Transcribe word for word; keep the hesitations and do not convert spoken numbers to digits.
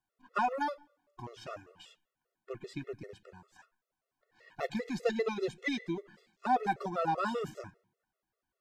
Habla con salmos, porque siempre tiene esperanza. Aquel que está lleno del Espíritu habla con alabanza.